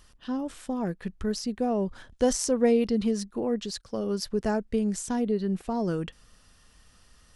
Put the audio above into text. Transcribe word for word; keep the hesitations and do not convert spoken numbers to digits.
How far could Percy go, thus arrayed in his gorgeous clothes, without being sighted and followed?